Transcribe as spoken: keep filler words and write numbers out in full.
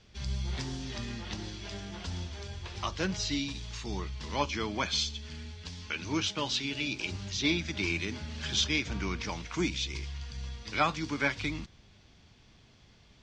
Attentie voor Roger West. Een hoorspelserie in zeven delen, geschreven door John Creasy. Radiobewerking